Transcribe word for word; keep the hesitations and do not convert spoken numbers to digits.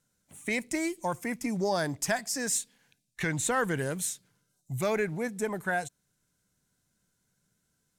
fifty or fifty-one Texas conservatives voted with Democrats